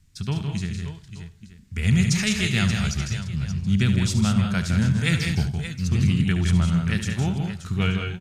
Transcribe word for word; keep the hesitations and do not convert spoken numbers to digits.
저도 이제, 이제 매매 차익에 대한 과세 이백오십만 원까지는 빼주고 소득이 이백오십만 원 빼주고 그걸